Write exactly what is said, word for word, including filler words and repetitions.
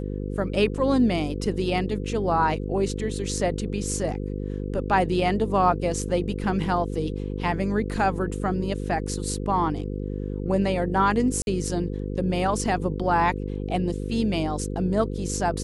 From April and May to the end of July, oysters are said to be sick, but by the end of August they become healthy, having recovered from the effects of spawning. When they are not in season, the males have a black and the females a milky substance